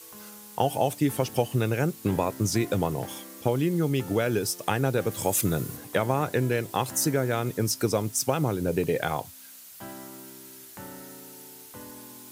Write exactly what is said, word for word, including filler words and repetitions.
Auch auf die versprochenen Renten warten sie immer noch. Paulinho Miguel ist einer der Betroffenen. Er war in den achtziger Jahren insgesamt zweimal in der D D R.